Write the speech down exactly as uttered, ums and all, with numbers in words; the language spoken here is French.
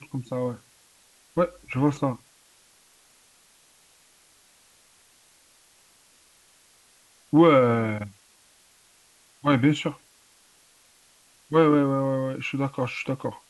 Comme ça, ouais. Ouais, je vois ça. Ouais, ouais, bien sûr. Ouais, ouais, ouais, ouais, ouais, je suis d'accord, je suis d'accord.